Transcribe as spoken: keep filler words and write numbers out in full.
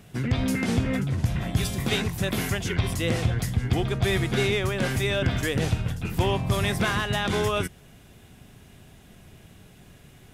I used to think that friendship was dead. Woke up every day with a fear of dread. Before ponies my life was